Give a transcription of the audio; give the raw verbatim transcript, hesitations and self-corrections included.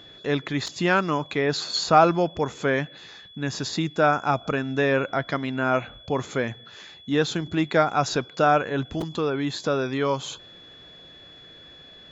El cristiano que es salvo por fe necesita aprender a caminar por fe. Y eso implica aceptar el punto de vista de Dios